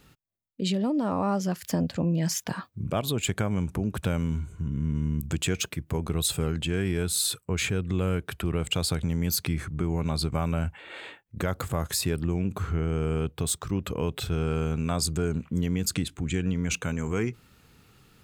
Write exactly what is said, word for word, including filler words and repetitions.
Zielona oaza w centrum miasta. Bardzo ciekawym punktem wycieczki po Grosfeldzie jest osiedle, które w czasach niemieckich było nazywane Gagfachsiedlung. To skrót od nazwy niemieckiej spółdzielni mieszkaniowej.